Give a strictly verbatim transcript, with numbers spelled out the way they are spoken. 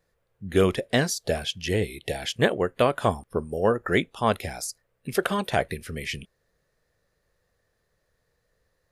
Go to s dash j dash network dot com for more great podcasts and for contact information.